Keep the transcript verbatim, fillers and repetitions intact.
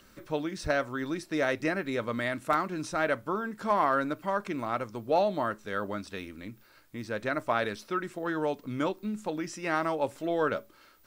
Police have released the identity of a man found inside a burned car in the parking lot of the Walmart there Wednesday evening. He's identified as thirty-four-year-old Milton Feliciano of Florida.